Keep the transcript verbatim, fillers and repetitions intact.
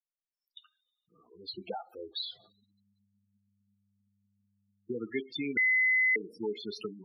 What else we got, folks? We have a good team in the floor system.